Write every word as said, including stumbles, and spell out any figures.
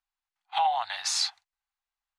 Harness.